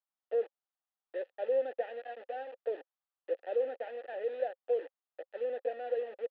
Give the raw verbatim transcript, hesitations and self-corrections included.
قل. يسألونك عن الأنفال قل. يسألونك عن الأهلة قل. يسألونك ماذا ينفقون